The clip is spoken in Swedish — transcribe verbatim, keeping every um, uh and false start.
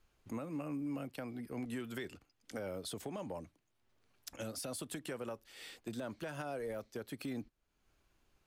Men man, man kan, om Gud vill, eh, så får man barn. Eh, sen så tycker jag väl att det lämpliga här är att jag tycker inte